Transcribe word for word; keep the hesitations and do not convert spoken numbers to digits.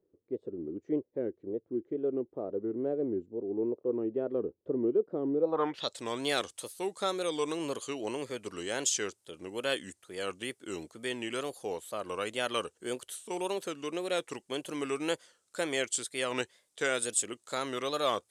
geçirilmek üçin hökümet wekillerini para bermäge mezbur bolanlyklaryny aýdýarlar. Türmede kameralaryny satyn alýar. Tutsaw kameralarynyň nyrky onuň hödürleýän şertlerine görä üýtýär diýip öňkü bennilerin howsarlary aýdýarlar. Öňkü tutsawlaryň sözlerine görä türkmen türmelerine kommersiýa ýagny täzirçilik kameralary